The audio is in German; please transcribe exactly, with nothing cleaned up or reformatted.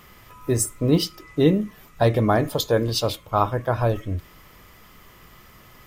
ist nicht in allgemeinverständlicher Sprache gehalten.